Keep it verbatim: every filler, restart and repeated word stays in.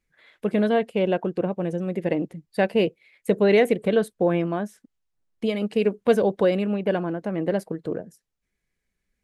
porque uno sabe que la cultura japonesa es muy diferente. O sea que se podría decir que los poemas tienen que ir, pues, o pueden ir muy de la mano también de las culturas.